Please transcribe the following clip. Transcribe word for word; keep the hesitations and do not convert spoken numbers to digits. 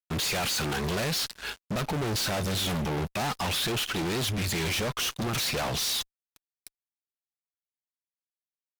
llicenciar-se en anglès, va començar a desenvolupar els seus primers videojocs comercials.